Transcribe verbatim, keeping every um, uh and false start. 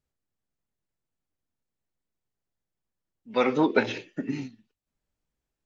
برضو.